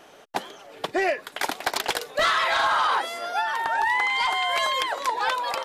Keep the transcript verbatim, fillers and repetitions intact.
Hit!